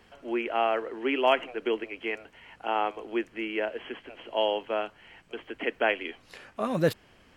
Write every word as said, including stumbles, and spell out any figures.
We are relighting the building again um, with the uh, assistance of uh, Mister Ted Baillieu. Oh, that's